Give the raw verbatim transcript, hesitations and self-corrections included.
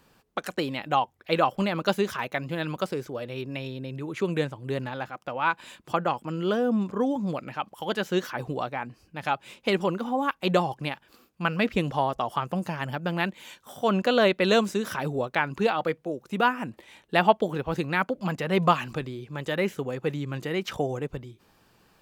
ปกติเนี่ยดอกไอ้ดอกพวกเนี้ยมันก็ซื้อขายกันช่วงนั้นมันก็สวยๆในในในช่วงเดือนสองเดือนนั้นแหละครับแต่ว่าพอดอกมันเริ่มร่วงหมดนะครับเขาก็จะซื้อขายหัวกันนะครับเหตุผลก็เพราะว่าไอ้ดอกเนี่ยมันไม่เพียงพอต่อความต้องการครับดังนั้นคนก็เลยไปเริ่มซื้อขายหัวกันเพื่อเอาไปปลูกที่บ้านแล้วพอปลูกเสร็จพอถึงหน้าปุ๊บมันจะได้บานพอดีมันจะได้สวยพอดีมันจะได้โชว์ได้พอดี